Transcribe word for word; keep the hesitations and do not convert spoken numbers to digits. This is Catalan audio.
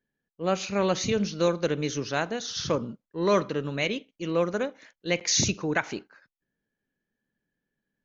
Les relacions d'ordre més usades són l'ordre numèric i l'ordre lexicogràfic.